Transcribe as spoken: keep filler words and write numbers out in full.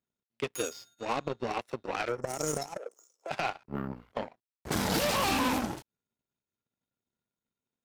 Get this. Blah, blah, blah, blah, blah, blah, blah, blah. Oh.